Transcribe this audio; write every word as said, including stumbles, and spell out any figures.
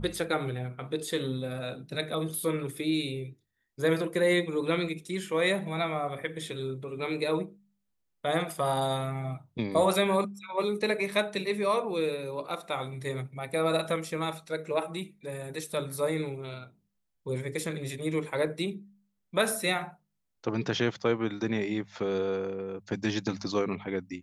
حبيتش اكمل يعني، ما حبيتش ال- التراك قوي، خصوصا انه في زي ما تقول كده ايه بروجرامنج كتير شويه، وانا ما بحبش البروجرامنج قوي، فاهم؟ ف امم. فهو زي ما قلت زي ما قلت لك ايه، خدت الاي في ار ووقفت على الانتنه. بعد كده بدات امشي بقى في تراك لوحدي، ديجيتال ديزاين وفيريفيكيشن انجينير والحاجات دي، بس يعني. طب انت شايف طيب الدنيا ايه في في الديجيتال ديزاين والحاجات دي؟